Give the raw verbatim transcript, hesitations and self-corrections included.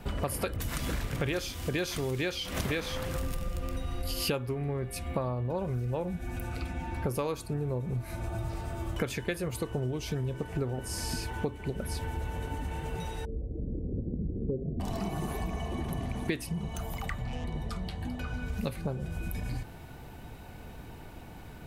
Подста... Режь, режь его, режь, режь. Я думаю, типа, норм, не норм. Казалось, что не норм. Короче, к этим штукам лучше не подплывать. Подплывать. Петь. Нафиг надо.